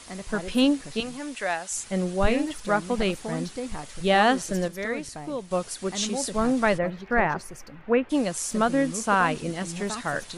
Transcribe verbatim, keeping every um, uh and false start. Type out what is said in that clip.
and her pink gingham dress and white ruffled apron, yes, and the very school books which she swung by their strap, waking a smothered sigh in Esther's heart.